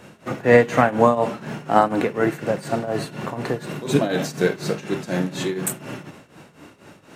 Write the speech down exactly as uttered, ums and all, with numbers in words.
prepare, train well, um, and get ready for that Sunday's contest. What's made it such a good team this year?